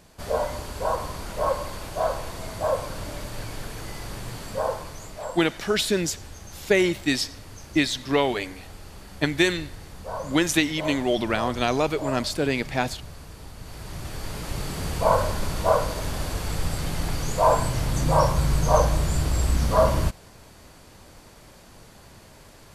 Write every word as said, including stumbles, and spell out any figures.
When a person's faith is, is growing, and then Wednesday evening rolled around, and I love it when I'm studying a passage.